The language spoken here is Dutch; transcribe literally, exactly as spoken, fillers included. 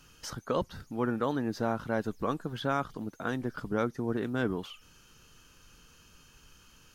Is gekapt, worden dan in de zagerij tot planken verzaagd om uiteindelijk gebruikt te worden in meubels.